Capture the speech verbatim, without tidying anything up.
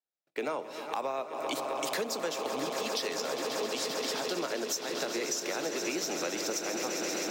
Genau, aber ich, ich könnte zum Beispiel auch nie D J sein. Und ich, ich hatte mal eine Zeit, da wäre ich es gerne gewesen, weil ich das einfach